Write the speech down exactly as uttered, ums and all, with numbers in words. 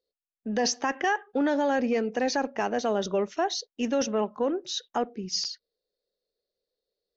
Destaca una galeria amb tres arcades a les golfes i dos balcons al pis.